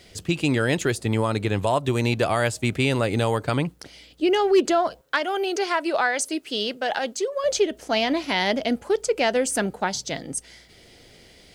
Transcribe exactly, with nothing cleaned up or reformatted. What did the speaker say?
It's piquing your interest and you want to get involved. Do we need to R S V P and let you know we're coming? You know, we don't, I don't need to have you R S V P, but I do want you to plan ahead and put together some questions.